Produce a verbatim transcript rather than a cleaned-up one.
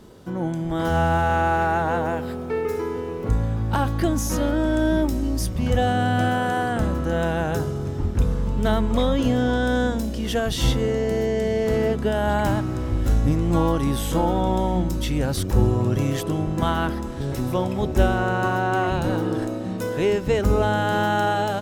No mar, a canção inspirada na manhã que já chega, e no horizonte as cores do mar vão mudar, revelar